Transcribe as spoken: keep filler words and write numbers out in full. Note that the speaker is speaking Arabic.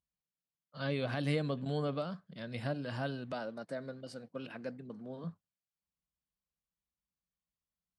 ايوه، هل هي مضمونة بقى؟ يعني هل هل بعد ما تعمل مثلا كل الحاجات دي مضمونة؟